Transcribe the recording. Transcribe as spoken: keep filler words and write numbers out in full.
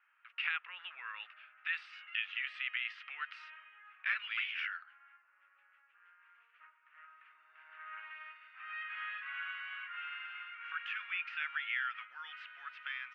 of capital of the world, this is U C B Sports and Leisure. For two weeks every year, the world's sports fans